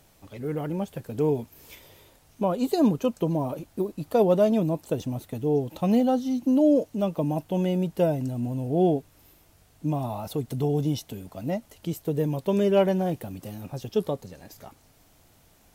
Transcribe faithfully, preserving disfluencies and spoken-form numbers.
なんかいろいろありましたけど、まあ以前もちょっとまあ一回話題にはなってたりしますけど、種ラジのなんかまとめみたいなものをまあそういった同人誌というかね、テキストでまとめられないかみたいな話はちょっとあったじゃないですか。